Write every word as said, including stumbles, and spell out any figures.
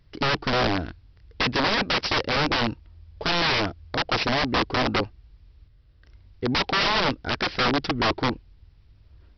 yakuna edina bache engon kuna okwasana breko do eboko on akafa wutu breko